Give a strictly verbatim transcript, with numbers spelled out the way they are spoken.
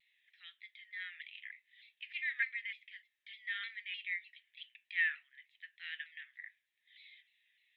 called the denominator. You can remember this because denominator, you can think down. It's the bottom number.